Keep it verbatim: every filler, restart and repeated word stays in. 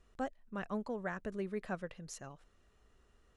But my uncle rapidly recovered himself.